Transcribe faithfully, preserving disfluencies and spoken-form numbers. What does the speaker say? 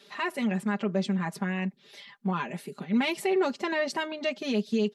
پس این قسمت رو بهشون حتما معرفی کنین. من یک سری نکته نوشتم اینجا که یکی یک